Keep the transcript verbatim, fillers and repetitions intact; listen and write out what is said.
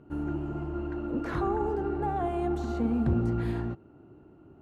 Cold and I am shamed.